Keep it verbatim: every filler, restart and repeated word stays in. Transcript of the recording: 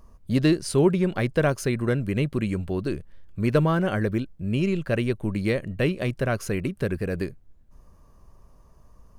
இது சோடியம் ஐதராக்சைடுடன் வினைபுரியும் போது மிதமான அளவில் நீரில் கரையக்கூடிய டைஐதராக்சைடைத் தருகிறது.